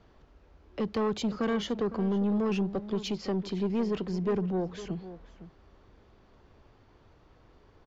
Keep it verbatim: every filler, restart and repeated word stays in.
Это очень хорошо, только мы не можем подключить сам телевизор к Сбербоксу.